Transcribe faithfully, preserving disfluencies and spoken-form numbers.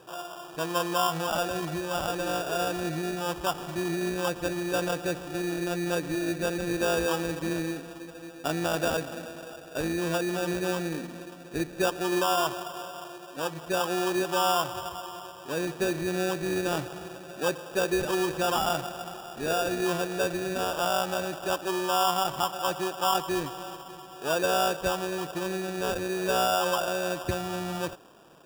صلى الله عليه وعلى آله وصحبه وسلم تسليما مزيدا إلى يوم الدين. أما بعد، أيها المؤمنون، اتقوا الله وابتغوا رضاه والتزموا دينه واتبعوا شرعه. يا أيها الذين آمنوا اتقوا الله حق تقاته ولا تموتن إلا وأنتم مسلمون.